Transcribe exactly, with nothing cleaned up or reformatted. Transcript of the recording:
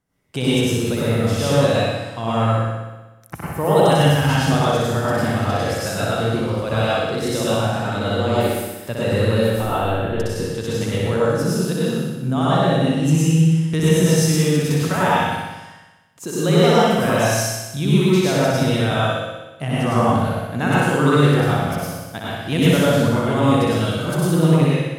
games we play on the show that are, for all intents and passion projects or part-time projects that other people put out, they still have kind of a life that they live uh, to, to just make it work. This is, this is not an easy business to, to crack. So Leyland Press, you reached out to me about Andromeda, and that's what we're really talking about. The introduction, we're going to get to know who's going to get